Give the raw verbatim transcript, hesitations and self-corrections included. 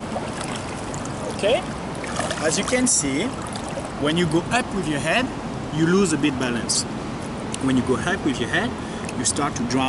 Okay? As you can see, when you go up with your head, you lose a bit balance. When you go up with your head, you start to drop